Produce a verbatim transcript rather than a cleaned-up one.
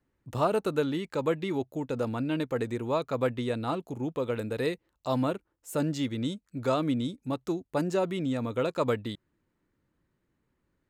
ಭಾರತದಲ್ಲಿ ಕಬಡ್ಡಿ ಒಕ್ಕೂಟದ ಮನ್ನಣೆ ಪಡೆದಿರುವ ಕಬಡ್ಡಿಯ ನಾಲ್ಕು ರೂಪಗಳೆಂದರೆ ಅಮರ್, ಸಂಜೀವಿನಿ, ಗಾಮಿನೀ ಮತ್ತು ಪಂಜಾಬಿ ನಿಯಮಗಳ ಕಬಡ್ಡಿ.